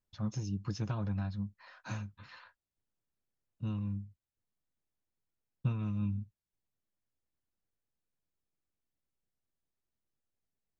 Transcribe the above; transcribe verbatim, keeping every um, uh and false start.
说自己不知道的那种。嗯嗯